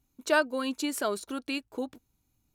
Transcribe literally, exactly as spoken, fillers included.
च्या गोंयची संस्कृती खूब